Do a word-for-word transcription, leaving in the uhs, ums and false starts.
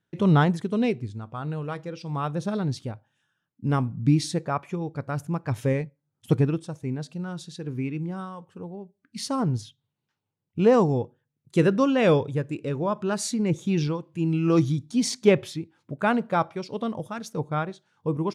των ενενήντα και των ογδόντα, να πάνε ολάκερες ομάδες σε άλλα νησιά. Να μπει σε κάποιο κατάστημα καφέ στο κέντρο της Αθήνας και να σε σερβίρει μια, ξέρω εγώ, η Suns. Λέω εγώ. Και δεν το λέω γιατί εγώ απλά συνεχίζω την λογική σκέψη που κάνει κάποιος όταν ο Χάρης Θεοχάρης, ο υπουργός